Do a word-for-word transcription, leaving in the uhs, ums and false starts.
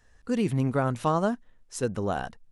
"Good evening, grandfather," said the lad.